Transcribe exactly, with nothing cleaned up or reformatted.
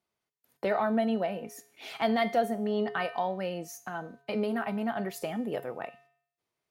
There are many ways. And that doesn't mean I always, um, it may not, I may not understand the other way.